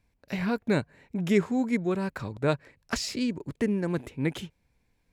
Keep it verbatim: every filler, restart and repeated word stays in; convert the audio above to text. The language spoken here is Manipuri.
ꯑꯩꯍꯥꯛꯅ ꯒꯦꯍꯨꯒꯤ ꯕꯣꯔꯥꯈꯥꯎꯗ ꯑꯁꯤꯕ ꯎꯇꯤꯟ ꯑꯃ ꯊꯦꯡꯅꯈꯤ꯫